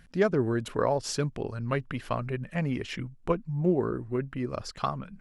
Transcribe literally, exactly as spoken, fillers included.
The other words were all simple and might be found in any issue, but more would be less common.